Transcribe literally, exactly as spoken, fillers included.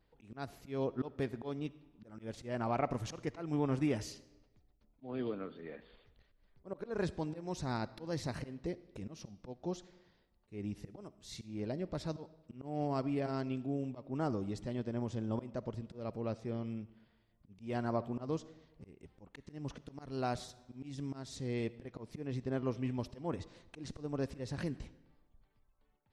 Ignacio López Goñi, de la Universidad de Navarra. Profesor, ¿qué tal? Muy buenos días. Muy buenos días. Bueno, ¿qué le respondemos a toda esa gente, que no son pocos, que dice, bueno, si el año pasado no había ningún vacunado y este año tenemos el noventa por ciento de la población diana vacunados, eh, ¿por qué tenemos que tomar las mismas eh, precauciones y tener los mismos temores? ¿Qué les podemos decir a esa gente?